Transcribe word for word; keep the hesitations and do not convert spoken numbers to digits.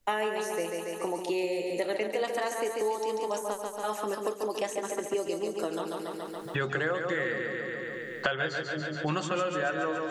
Ay, no sé, como que de repente la frase todo tiempo pasado fue mejor, como que hace más sentido que nunca, ¿no? Yo creo que tal vez uno suele olvidarlo